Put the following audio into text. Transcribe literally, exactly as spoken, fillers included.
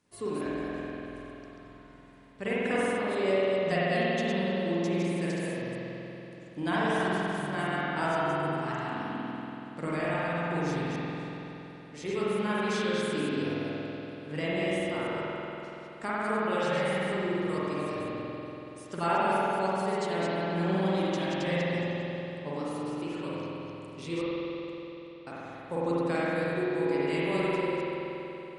Sumrak. Prekasno je da ničemu učiš srce. Najsut zna azbuku patnje. Proverava užiš. Život zna više od sivija. Vreme je slabo. Kako blaženstvo ju protiče. Stvarnost podsjeća na umonjičan češće. Ovo su stihovi. Život poput kakve uboge devojke